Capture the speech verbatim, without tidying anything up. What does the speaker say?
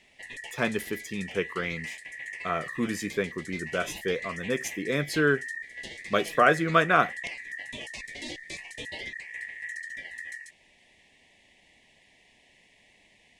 ten to fifteen pick range. Uh, who does he think would be the best fit on the Knicks? The answer might surprise you, might not.